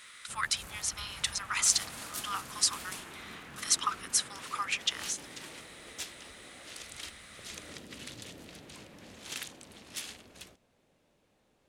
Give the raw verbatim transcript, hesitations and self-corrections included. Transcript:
fourteen years of age, was arrested in the Rue de la Poissonnerie with his pockets full of cartridges.